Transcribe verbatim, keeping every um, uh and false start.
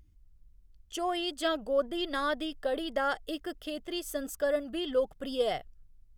झोई जां गोदी नांऽ दी कढ़ी दा इक खेतरी संस्करण बी लोकप्रिय ऐ।